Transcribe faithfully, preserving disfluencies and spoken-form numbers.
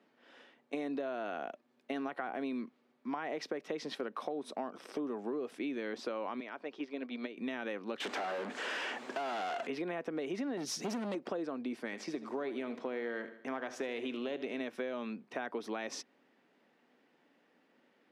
And, uh, and like, I, I mean, my expectations for the Colts aren't through the roof either. So, I mean, I think he's going to be make now that Luck's retired. Uh, he's going to have to make, he's going to, he's going to make plays on defense. He's a great young player. And like I said, he led the N F L in tackles last